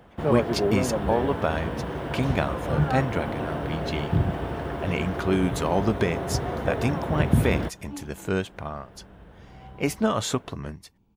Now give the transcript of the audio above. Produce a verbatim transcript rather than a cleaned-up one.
which is all about King Arthur Pendragon R P G, and it includes all the bits that didn't quite fit into the first part. It's not a supplement,